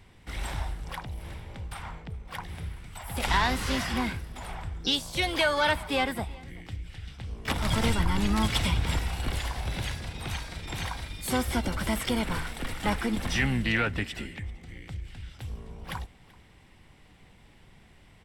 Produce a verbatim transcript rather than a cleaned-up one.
安心しな。一瞬で終わらせてやるぜ。ここでは何も起きていない。さっさと片付ければ楽に。準備はできている。